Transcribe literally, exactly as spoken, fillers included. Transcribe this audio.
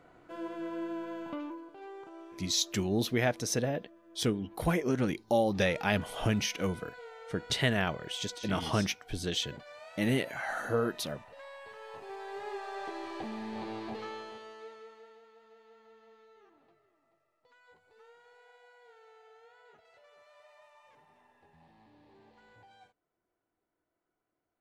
these stools we have to sit at. So quite literally all day I am hunched over for ten hours, just Jeez. in a hunched position. And it hurts our...